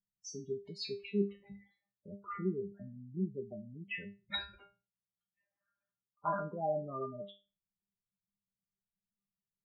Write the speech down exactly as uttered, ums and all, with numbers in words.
so you disrepute the cruel and immovable nature. I'm glad I'm not on it.